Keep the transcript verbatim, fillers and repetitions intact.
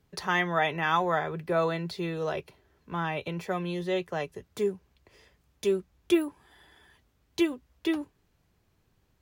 time right now where I would go into, like, my intro music, like the do, do, do, do, do,